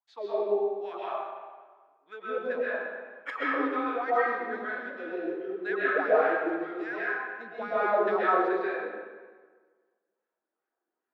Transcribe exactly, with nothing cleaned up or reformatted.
So what? Live with it. Why did you never die? He died without sin.